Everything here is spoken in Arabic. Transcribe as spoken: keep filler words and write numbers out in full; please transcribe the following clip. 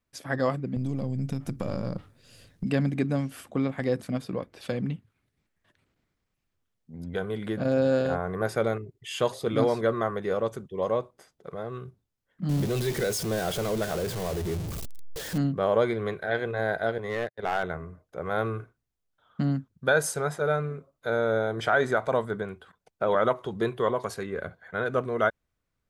في حاجة واحدة من دول، او انت تبقى جامد جدا في كل الحاجات في نفس الوقت، فاهمني؟ جميل جدا. آه. يعني مثلا الشخص اللي هو بس. مجمع مليارات الدولارات، تمام، مم. بدون ذكر اسماء عشان اقول لك على اسمه بعد كده، مم. بقى راجل من اغنى اغنياء العالم، تمام، مم. بس مثلا آه، مش عايز يعترف ببنته، او علاقته ببنته علاقة سيئة، احنا نقدر نقول عليه